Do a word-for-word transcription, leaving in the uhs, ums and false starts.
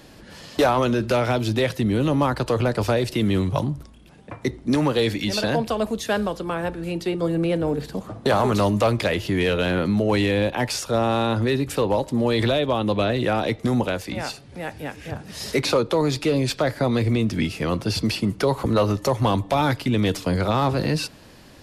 Ja, maar daar hebben ze dertien miljoen. Dan maak er toch lekker vijftien miljoen van. Ik noem maar even iets. Ja, maar er komt al een goed zwembad, maar hebben we geen twee miljoen meer nodig, toch? Ja, goed. Maar dan, dan krijg je weer een mooie extra, weet ik veel wat, een mooie glijbaan erbij. Ja, ik noem maar even iets. Ja, ja, ja, ja. Ik zou toch eens een keer in gesprek gaan met gemeente Wijchen. Want het is misschien toch, omdat het toch maar een paar kilometer van Graven is.